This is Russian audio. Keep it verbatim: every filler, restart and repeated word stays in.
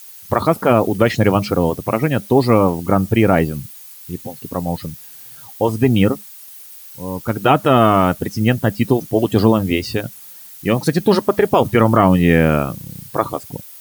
Прохаска удачно реваншировал это поражение, тоже в Гран-при Rising, японский промоушен. Оздемир, когда-то претендент на титул в полутяжелом весе. И он, кстати, тоже потрепал в первом раунде Прохаску.